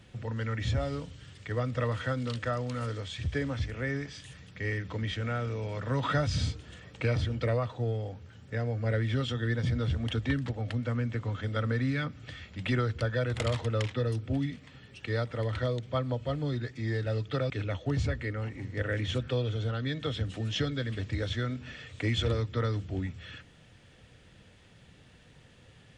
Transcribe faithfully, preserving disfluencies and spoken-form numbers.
Pormenorizado, que van trabajando en cada uno de los sistemas y redes, que el comisionado Rojas, que hace un trabajo, digamos, maravilloso, que viene haciendo hace mucho tiempo, conjuntamente con Gendarmería, y quiero destacar el trabajo de la doctora Dupuy, que ha trabajado palmo a palmo, y de la doctora, que es la jueza que, no, que realizó todos los allanamientos en función de la investigación que hizo la doctora Dupuy.